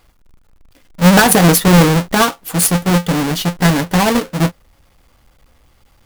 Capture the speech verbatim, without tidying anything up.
In base alle sue volontà fu sepolto nella città natale di